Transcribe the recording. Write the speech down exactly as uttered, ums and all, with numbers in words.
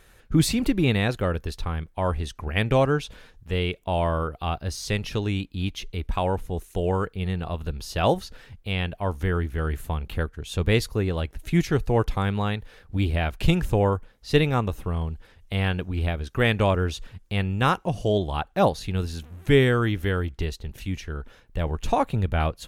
who seem to be in Asgard at this time, are his granddaughters. They are uh, essentially each a powerful Thor in and of themselves and are very, very fun characters. So basically, like the future Thor timeline, we have King Thor sitting on the throne, and we have his granddaughters, and not a whole lot else. You know, this is very, very distant future that we're talking about. So